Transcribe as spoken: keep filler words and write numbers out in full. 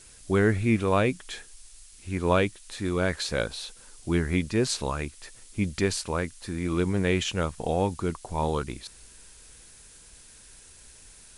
Where he liked, he liked to access. Where he disliked, he disliked to the elimination of all good qualities.